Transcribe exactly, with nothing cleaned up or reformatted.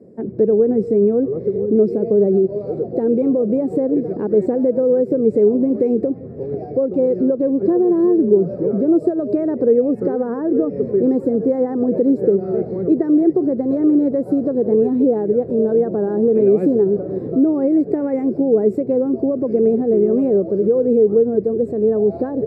Pero bueno, el Señor nos sacó de allí. También volví a hacer, a pesar de todo eso, mi segundo intento, porque lo que buscaba era algo. Yo no sé lo que era, pero yo buscaba algo y me sentía ya muy triste. Y también porque tenía mi nietecito que tenía giardia y no había para darle medicina. No, él estaba allá en Cuba, él se quedó en Cuba porque mi hija le dio miedo, pero yo dije, bueno, yo tengo que salir a buscar.